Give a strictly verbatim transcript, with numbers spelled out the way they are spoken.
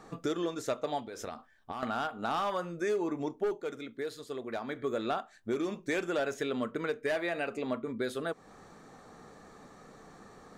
தெருவில் வந்து சத்தமாக பேசுகிறான். ஆனால் நான் வந்து ஒரு முற்போக்கு கருத்தில் பேச சொல்லக்கூடிய அமைப்புகள்லாம் வெறும் தேர்தல் அரசியலில் மட்டுமே தேவையான இடத்துல மட்டும் பேசணும்.